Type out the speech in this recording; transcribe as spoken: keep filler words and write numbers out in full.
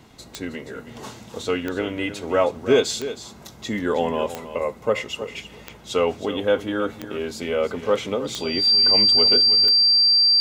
tubing here. So you're going to need to route this to your on-off uh, pressure switch. So what you have here is the uh, compression of the sleeve, comes with it.